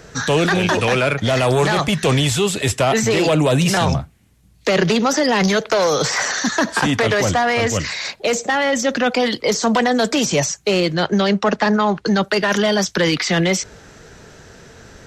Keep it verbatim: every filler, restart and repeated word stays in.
todo el mundo, el dólar. La labor no. de pitonizos está sí, devaluadísima. No. Perdimos el año todos, sí, pero cual, esta vez, esta vez yo creo que son buenas noticias. Eh, no, no importa no, no pegarle a las predicciones